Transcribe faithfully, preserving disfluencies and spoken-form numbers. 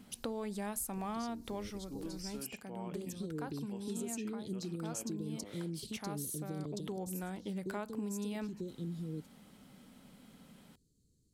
что я сама тоже, вот, знаете, такая думаю, блин, вот как мне, как, как мне сейчас удобно, или как мне